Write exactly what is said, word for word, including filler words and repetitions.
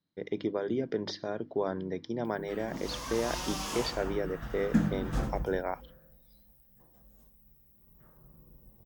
Equivalia pensar quan, de quina manera es feia i què s'havia de fer en aplegar.